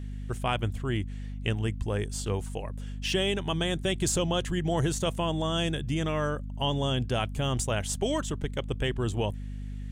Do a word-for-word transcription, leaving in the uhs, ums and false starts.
They're five and three in league play so far. Shane, my man, thank you so much. Read more of his stuff online at d n r online dot com slash sports or pick up the paper as well.